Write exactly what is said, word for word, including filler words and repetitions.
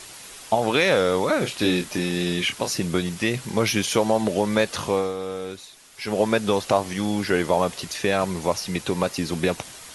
En vrai, euh, ouais, je t'ai- t'ai- je pense que c'est une bonne idée. Moi, je vais sûrement me remettre, euh, je vais me remettre dans Starview, je vais aller voir ma petite ferme, voir si mes tomates, ils ont bien